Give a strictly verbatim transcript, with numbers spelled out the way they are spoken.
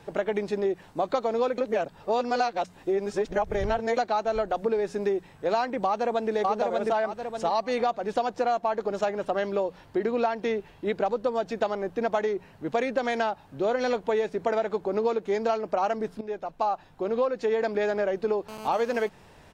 ప్రకటించింది. మొక్క కొనుగోలు ప్రేరణ ఖాతాల్లో డబ్బులు వేసింది. ఎలాంటి బాధరబంది లేకుండా వ్యవసాయం సాఫీగా పది సంవత్సరాల పాటు కొనసాగిన సమయంలో పిడుగు లాంటి ఈ ప్రభుత్వం వచ్చి తమ నెత్తిన పడి విపరీతమైన ధోరణులకు పోయేసి ఇప్పటి వరకు కొనుగోలు కేంద్రాలను ప్రారంభిస్తుంది తప్ప కొనుగోలు చేయడం లేదని రైతులు ఆవేదన వ్యక్తం